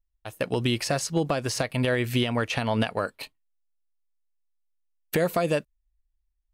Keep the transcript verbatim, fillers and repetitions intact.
that will be accessible by the secondary VMware channel network. Verify that